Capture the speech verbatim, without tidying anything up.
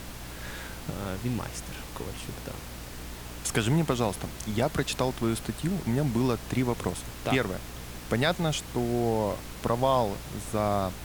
Він майстер, Ковальчук, так. Скажи мне, пожалуйста, я прочитал твою статью, у меня было три вопроса. Да. Первое. Понятно, что провал за